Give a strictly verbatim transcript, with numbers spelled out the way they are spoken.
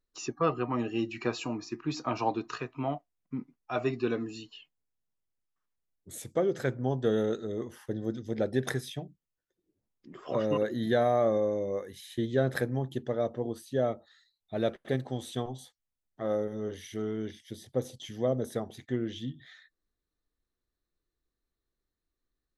c'est pas vraiment une rééducation, mais c'est plus un genre de traitement mm, avec de la musique. C'est pas le traitement de, heu, au niveau de niveau de la dépression. Franchement, Heu, il y a, heu, il y a un traitement qui est par rapport aussi à à la pleine conscience. Heu, je je sais pas si tu vois, mais c'est en psychologie.